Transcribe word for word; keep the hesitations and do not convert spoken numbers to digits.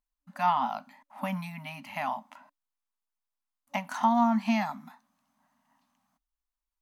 God when you need help, and call on Him.